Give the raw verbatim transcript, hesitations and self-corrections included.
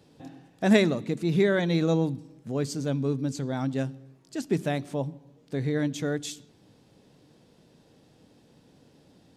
And hey, look, if you hear any little voices and movements around you, just be thankful they're here in church.